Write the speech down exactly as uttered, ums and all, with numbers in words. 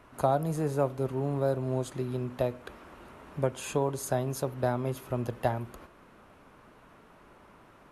Cornices of the room were mostly intact, but showed signs of damage from the damp.